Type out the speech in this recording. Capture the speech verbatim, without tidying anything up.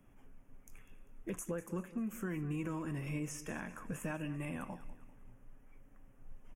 It's like looking for a needle in a haystack without a nail.